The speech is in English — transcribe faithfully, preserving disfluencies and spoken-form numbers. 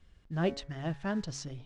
Nightmare Fantasy.